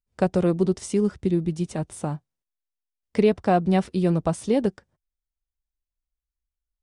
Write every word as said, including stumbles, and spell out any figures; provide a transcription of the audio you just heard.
которые будут в силах переубедить отца. Крепко обняв ее напоследок,